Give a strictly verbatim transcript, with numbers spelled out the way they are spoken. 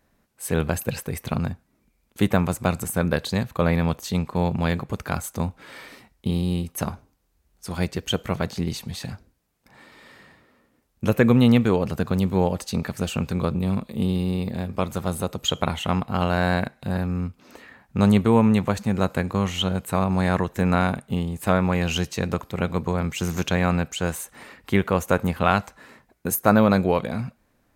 Sylwester z tej strony. Witam Was bardzo serdecznie w kolejnym odcinku mojego podcastu. I co? Słuchajcie, przeprowadziliśmy się. Dlatego mnie nie było, dlatego nie było odcinka w zeszłym tygodniu i bardzo Was za to przepraszam, ale ym, no nie było mnie właśnie dlatego, że cała moja rutyna i całe moje życie, do którego byłem przyzwyczajony przez kilka ostatnich lat, stanęło na głowie.